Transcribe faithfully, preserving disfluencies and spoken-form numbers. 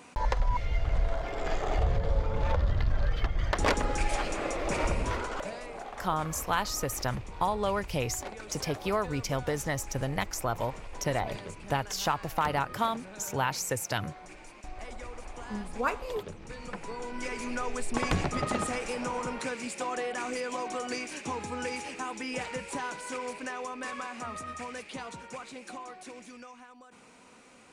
com slash system, all lowercase, to take your retail business to the next level today. That's shopify.com slash system. Why do you... Yeah, you know it's me. Bitches hating on him cause he started out here locally. Hopefully, I'll be at the top soon. For now, I'm at my house, on the couch, watching cartoons. You know how much...